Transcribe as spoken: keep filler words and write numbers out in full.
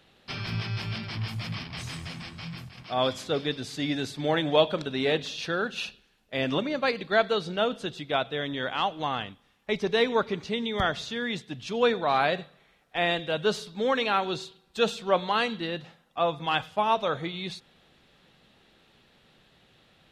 Oh, it's so good to see you this morning. Welcome to the Edge Church. And let me invite you to grab those notes that you got there in your outline. Hey, today we're continuing our series, The Joy Ride. And uh, this morning I was just reminded of my father who used